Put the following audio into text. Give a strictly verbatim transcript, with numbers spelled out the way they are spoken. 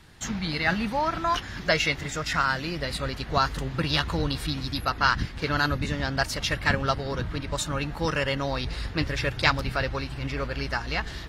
subire a Livorno dai centri sociali, dai soliti quattro ubriaconi figli di papà che non hanno bisogno di andarsi a cercare un lavoro e quindi possono rincorrere noi mentre cerchiamo di fare politica in giro per l'Italia.